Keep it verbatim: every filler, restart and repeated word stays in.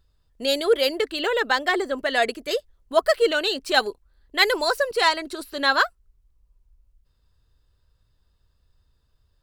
నేను రెండు కిలోల బంగాళదుంపలు అడిగితే, ఒక కిలోనే ఇచ్చావు! నన్ను మోసం చేయాలని చూస్తున్నావా?